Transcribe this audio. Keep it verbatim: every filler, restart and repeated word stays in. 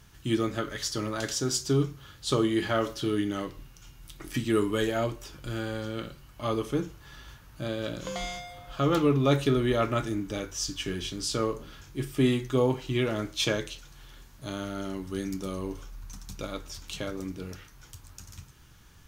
you don't have external access to, so you have to, you know, figure a way out uh, out of it. Uh, however, luckily we are not in that situation. So if we go here and check uh, window dot calendar